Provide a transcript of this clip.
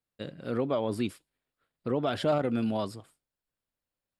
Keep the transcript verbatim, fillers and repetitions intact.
ربع وظيفة، ربع شهر من موظف.